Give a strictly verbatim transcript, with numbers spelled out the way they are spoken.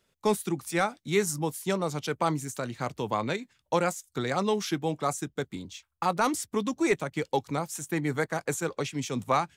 Konstrukcja jest wzmocniona zaczepami ze stali hartowanej oraz wklejaną szybą klasy P pięć. Adams produkuje takie okna w systemie W K S L osiemdziesiąt dwa